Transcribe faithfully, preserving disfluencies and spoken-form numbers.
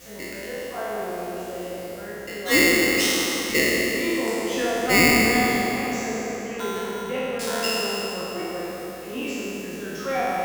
People who show common rational ancestry tend to forget where they're going more quickly and easily because they're traveling